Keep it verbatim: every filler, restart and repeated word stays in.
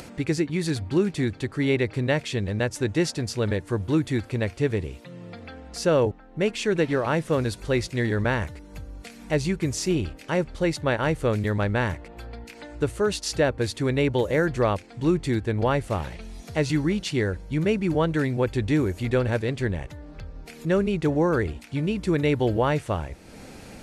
because it uses Bluetooth to create a connection, and that's the distance limit for Bluetooth connectivity. So, make sure that your iPhone is placed near your Mac. As you can see, I have placed my iPhone near my Mac. The first step is to enable AirDrop, Bluetooth and Wi-Fi. As you reach here, you may be wondering what to do if you don't have internet. No need to worry, you need to enable Wi-Fi.